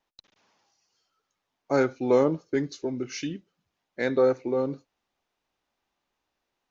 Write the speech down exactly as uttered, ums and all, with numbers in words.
I have learned things from the sheep, and I have learned